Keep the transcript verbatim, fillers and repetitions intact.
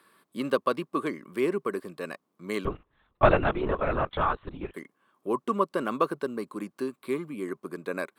இந்த பதிப்புகள் வேறுபடுகின்றன, மேலும் பல நவீன வரலாற்று ஆசிரியர்கள் ஒட்டுமொத்த நம்பகத்தன்மை குறித்து கேள்வி எழுப்புகின்றனர்.